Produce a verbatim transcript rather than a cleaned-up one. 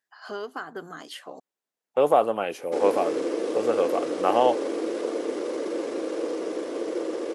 合法的买球，合法的买球，合法的都是合法的。然后